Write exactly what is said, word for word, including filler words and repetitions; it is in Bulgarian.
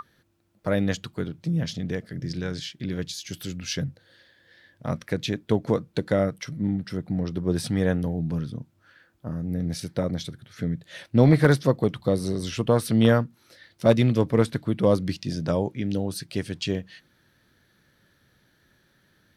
прави нещо, което ти нямаш идея как да излязеш или вече се чувстваш душен. А, така че толкова така човек може да бъде смирен много бързо. А, не, не се стават нещата като филмите. Много ми харесва това, което каза, защото аз самия, това е един от въпросите, които аз бих ти задал и много се кефя, че